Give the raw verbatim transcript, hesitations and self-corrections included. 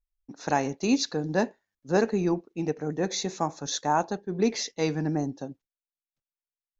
frije tiidskunde wurke hjoed yn de produksje fan ferskate publiksevenementen.